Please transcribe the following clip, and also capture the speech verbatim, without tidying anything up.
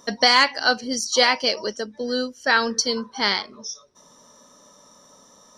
the back of his jacket with a blue fountain pen.